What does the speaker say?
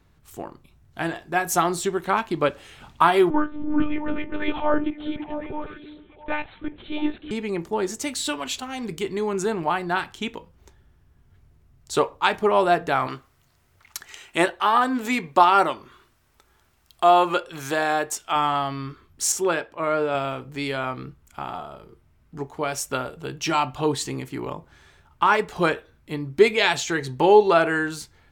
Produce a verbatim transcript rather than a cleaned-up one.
for me. And that sounds super cocky, but I work really, really, really hard to keep employees. That's the key, is keeping employees. It takes so much time to get new ones in. Why not keep them? So I put all that down. And on the bottom of that um, slip, or the, the um, uh, request, the, the job posting, if you will, I put in big asterisks, bold letters,